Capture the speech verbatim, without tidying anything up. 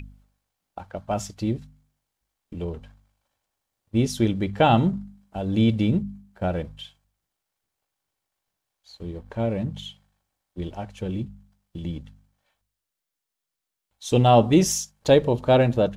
a capacitive load. This will become a leading current. So your current will actually lead. So now this type of current that